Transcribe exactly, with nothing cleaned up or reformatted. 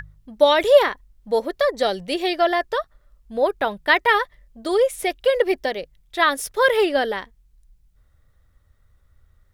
ବଢ଼ିଆ! ବହୁତ ଜଲ୍ଦି ହେଇଗଲା ତ! ମୋ' ଟଙ୍କାଟା ଦୁଇ ସେକେଣ୍ଡ୍ ଭିତରେ ଟ୍ରାନ୍ସଫର୍ ହେଇଗଲା!